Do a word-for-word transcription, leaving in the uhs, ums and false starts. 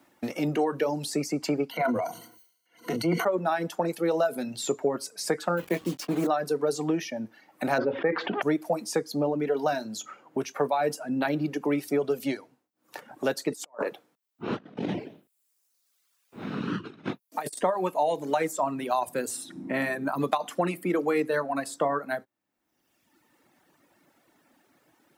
an indoor dome C C T V camera. The D Pro nine twenty-three eleven supports six hundred fifty T V lines of resolution and has a fixed three point six millimeter lens, which provides a ninety degree field of view. Let's get started. I start with all the lights on in the office, and I'm about twenty feet away there when I start, and I